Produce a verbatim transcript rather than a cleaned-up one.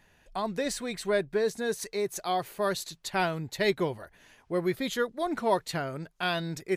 On this week's Red Business, it's our first town takeover, where we feature one Cork town and its